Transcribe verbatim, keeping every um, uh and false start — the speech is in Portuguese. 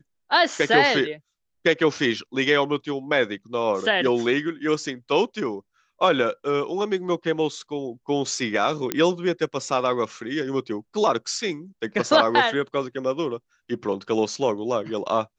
A que sério? É o que é que eu fiz? Liguei ao meu tio médico na hora. Certo. Eu ligo e eu assim, tô tio, olha, uh, um amigo meu queimou-se com, com um cigarro e ele devia ter passado água fria. E o meu tio, claro que sim, tem que passar claro. água fria por causa da queimadura. E pronto, calou-se logo lá. E ele, ah,